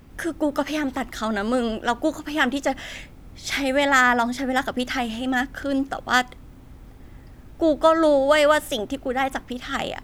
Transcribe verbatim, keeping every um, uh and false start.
คือกูก็พยายามตัดเขานะมึงแล้วกูก็พยายามที่จะใช้เวลาลองใช้เวลากับพี่ไทยให้มากขึ้นแต่ว่ากูก็รู้ไว้ว่าสิ่งที่กูได้จากพี่ไทยอ่ะ